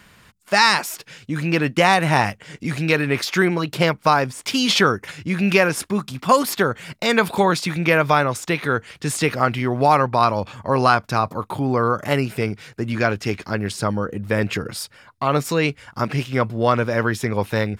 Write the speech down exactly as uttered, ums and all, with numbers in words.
Fast. You can get a dad hat. You can get an Extremely Camp Vibes t-shirt. You can get a spooky poster. And of course, you can get a vinyl sticker to stick onto your water bottle or laptop or cooler or anything that you got to take on your summer adventures. Honestly, I'm picking up one of every single thing